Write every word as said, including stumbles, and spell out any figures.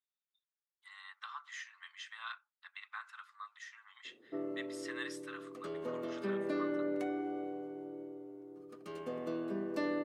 Eee, daha düşünülmemiş veya ya benim ben tarafından düşünülmemiş ve bir senarist tarafından, bir kurgucu tarafından